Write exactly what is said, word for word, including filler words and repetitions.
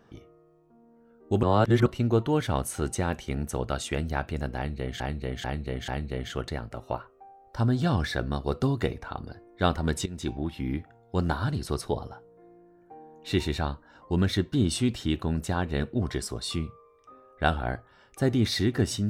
我们人生听过多少次家庭走到悬崖边的男人男人男人男人说这样的话，他们要什么我都给他们，让他们经济无虞，我哪里做错了？事实上，我们是必须提供家人物质所需。然而在第十个星